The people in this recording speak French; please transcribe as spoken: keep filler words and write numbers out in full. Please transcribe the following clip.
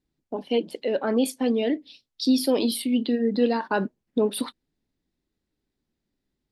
en fait, euh, en espagnol, qui sont issus de, de l'arabe. Donc, surtout